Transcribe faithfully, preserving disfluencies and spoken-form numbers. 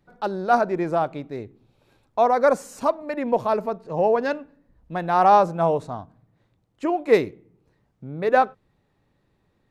अल्लाह दी रिज़ा कीते। और अगर सब मेरी मुखालफत हो वजन मैं नाराज़ न हो सा, चूँकि मेरा